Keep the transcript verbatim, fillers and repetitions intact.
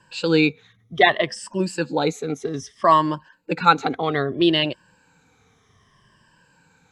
actually get exclusive licenses from the content owner, meaning